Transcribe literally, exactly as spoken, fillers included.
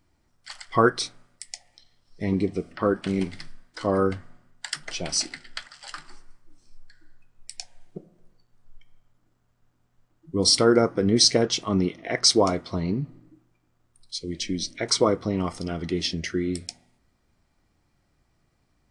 part and give the part name car chassis. We'll start up a new sketch on the X Y plane. So we choose X Y plane off the navigation tree.